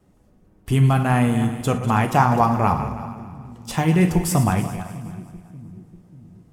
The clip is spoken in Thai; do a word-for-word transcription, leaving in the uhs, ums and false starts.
พิมพ์มาในจดหมายจางวังหร่ำใช้ได้ทุกสมัย